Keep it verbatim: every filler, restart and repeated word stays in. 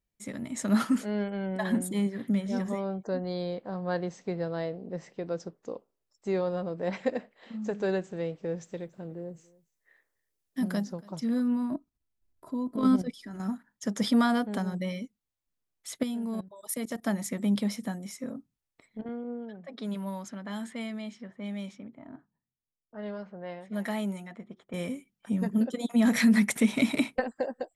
ですよね。その うん男うんうん。性名いや、詞女性。本当にあんまり好きじゃないんですけど、ちょっと必要なので うちょっとんずつ勉強してる感じです。なんかうん、そうか、自そうか。分も高校のうんうん。時かな。ちょっと暇だったうんうん。ので、スペイン語をうん忘れちゃったんですけど、勉強してたんですよ。うん。うーん。時にもうその男性名詞、女性名詞みたいな、ありますね。その概念が出てきて、えもう本当に意味わかんなくて